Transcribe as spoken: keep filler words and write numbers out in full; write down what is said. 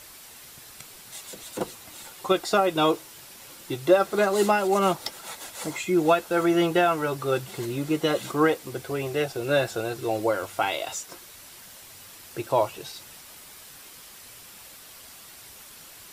Quick side note, you definitely might want to make sure you wipe everything down real good, because you get that grit in between this and this and it's going to wear fast. Be cautious.